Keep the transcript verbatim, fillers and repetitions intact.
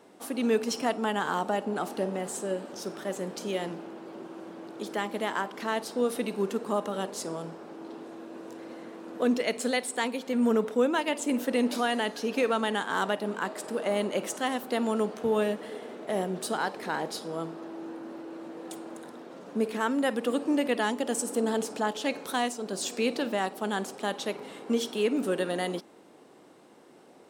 für die Möglichkeit, meine Arbeiten auf der Messe zu präsentieren. Ich danke der Art Karlsruhe für die gute Kooperation. Und äh, zuletzt danke ich dem Monopol-Magazin für den tollen Artikel über meine Arbeit im aktuellen Extraheft der Monopol ähm, zur Art Karlsruhe. Mir kam der bedrückende Gedanke, dass es den Hans-Platschek-Preis und das späte Werk von Hans Platschek nicht geben würde, wenn er nicht